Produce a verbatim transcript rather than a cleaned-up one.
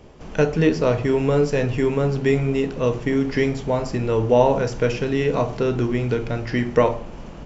athletes are humans and humans beings need A few drinks once in A while especially after doing the country proud